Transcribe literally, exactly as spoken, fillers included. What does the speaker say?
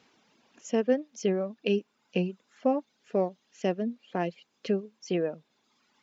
seven zero eight eight four four seven five two zero.